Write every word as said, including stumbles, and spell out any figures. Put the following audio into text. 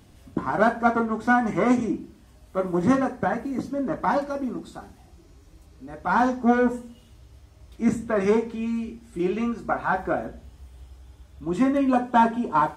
भारत का तो नुकसान है ही, पर मुझे लगता है कि इसमें नेपाल का भी नुकसान है। नेपाल को इस तरह की फीलिंग्स बढ़ाकर मुझे नहीं लगता कि